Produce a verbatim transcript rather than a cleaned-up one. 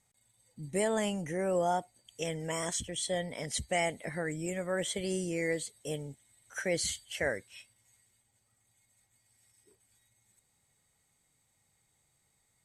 Billing grew up in Masterton and spent her university years in Christchurch.